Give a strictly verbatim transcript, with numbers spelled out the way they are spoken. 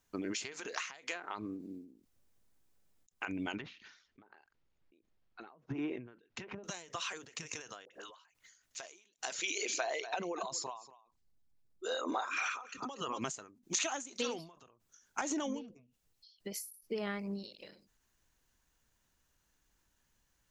مش هيفرق حاجه عن عن معلش. ما- انا قصدي ايه، ان كده كده ده هيضحي وده كده كده ده هيضحي. فايه ال- في فايه انه الاسرع. ما- حركه مضربه مثلا، مش كده عايز يقتلهم ماشي مضربه، عايز ينومهم. بس يعني